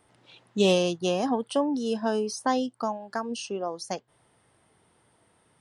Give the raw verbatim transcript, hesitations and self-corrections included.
爺爺好鍾意去西貢金樹路食